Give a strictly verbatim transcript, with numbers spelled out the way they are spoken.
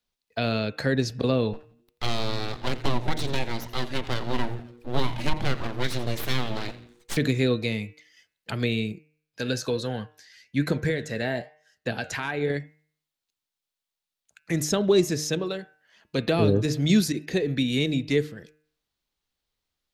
Uh, Curtis Blow. Uh, like the originators of hip hop, what, what hip hop originally sounded like. Sugar Hill Gang. I mean, the list goes on. You compare it to that, the attire, in some ways it's similar, but dog, yeah. this music couldn't be any different.